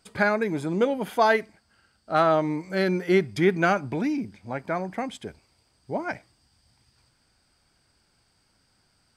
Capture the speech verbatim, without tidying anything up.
Pounding, was in the middle of a fight, um, and it did not bleed like Donald Trump's did. Why?